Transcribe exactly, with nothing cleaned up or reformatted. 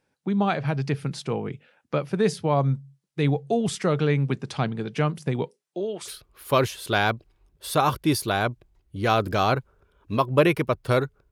we might have had a different story. But for this one, they were all struggling with the timing of the jumps. They were all... फर्श slab, साख्ती slab, यादगार, मकबरे के पत्थर,